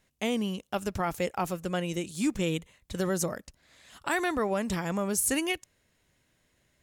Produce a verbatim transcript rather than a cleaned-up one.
any of the profit off of the money that you paid to the resort. I remember one time I was sitting at